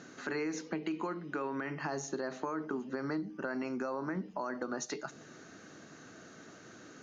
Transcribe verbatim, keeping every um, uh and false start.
phrase petticoat government has referred to women running government or domestic affairs.